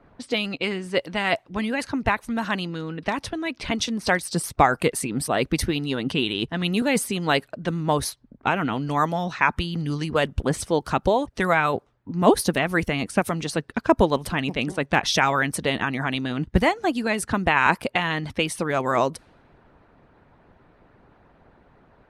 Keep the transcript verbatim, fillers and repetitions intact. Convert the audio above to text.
interesting is that when you guys come back from the honeymoon, that's when like tension starts to spark, it seems like, between you and Katie. I mean, you guys seem like the most, I don't know, normal, happy, newlywed, blissful couple throughout most of everything, except from just like a couple little tiny things like that shower incident on your honeymoon. But then like you guys come back and face the real world.